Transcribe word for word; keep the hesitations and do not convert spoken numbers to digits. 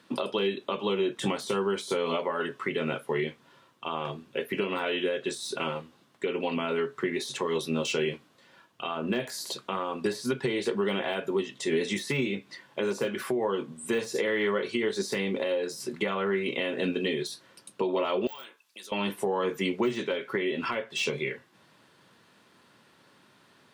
upload upload it to my server, so I've already pre-done that for you. Um, if you don't know how to do that, just um, go to one of my other previous tutorials and they'll show you. Uh, next, um, this is the page that we're going to add the widget to. As you see, as I said before, this area right here is the same as gallery and in the news. But what I want is only for the widget that I created in Hype to show here.